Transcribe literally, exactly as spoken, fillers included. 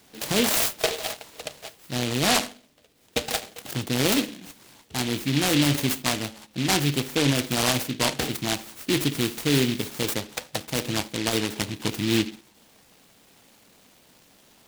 はいThere Today and if you may notice by the magic of filmmaking our icy box is now beautifully clean because I've taken off the label so I can put a new